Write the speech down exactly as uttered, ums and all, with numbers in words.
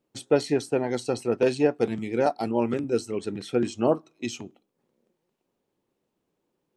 Cada espècie estén aquesta estratègia per emigrar anualment des dels hemisferis nord i sud.